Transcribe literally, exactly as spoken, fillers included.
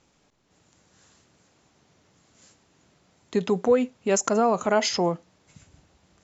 ты тупой я сказала хорошо